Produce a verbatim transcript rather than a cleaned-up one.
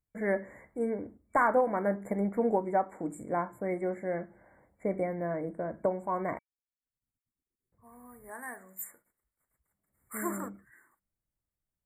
就是嗯大豆嘛，那肯定中国比较普及啦，所以就是这边的一个东方奶。哦，原来如此。嗯